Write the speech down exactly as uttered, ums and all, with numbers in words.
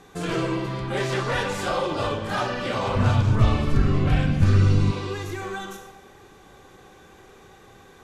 Raise your red Solo cup, you're a pro through and through.